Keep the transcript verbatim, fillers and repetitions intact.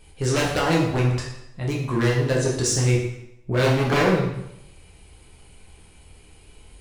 His left eye winked, and he grinned as if to say, "Where are you going?"